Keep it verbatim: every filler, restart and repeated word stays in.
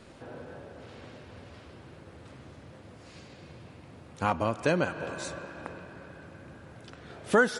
How about them apples? First